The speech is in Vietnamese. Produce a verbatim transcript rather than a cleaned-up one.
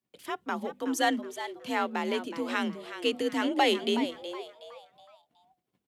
pháp bảo hộ công dân. Theo bà Lê Thị Thu Hằng, kể từ tháng bảy đến